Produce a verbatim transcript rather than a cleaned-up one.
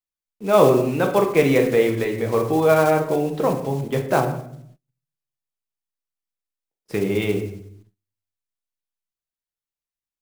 No, una porquería el Beyblade. Mejor jugar con un trompo. Ya está. Sí.